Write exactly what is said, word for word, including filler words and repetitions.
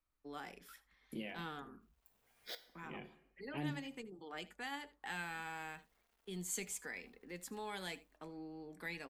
life. Yeah. Um, wow. Yeah. I don't and, have anything like that uh, in sixth grade. It's more like a grade